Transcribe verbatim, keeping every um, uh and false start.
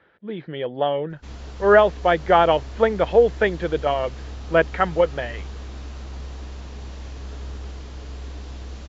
Leave me alone, or else, by God, I'll fling the whole thing to the dogs, let come what may.